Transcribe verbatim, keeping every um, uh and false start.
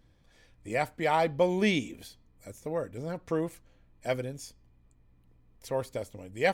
The F B I believes, that's the word, doesn't have proof, evidence, source testimony. The